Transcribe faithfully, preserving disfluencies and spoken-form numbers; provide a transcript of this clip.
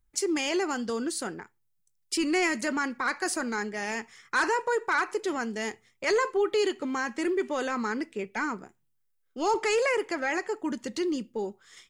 மேல வந்தோன்னு சொன்னான். சின்ன எஜமான் பார்க்க சொன்னாங்க, அதான் போய் பார்த்துட்டு வந்தேன். எல்லாம் பூட்டி இருக்குமா, திரும்பி போலாமான்னு கேட்டான் அவன். உன் கையில இருக்க விளக்க கொடுத்துட்டு நீ போ,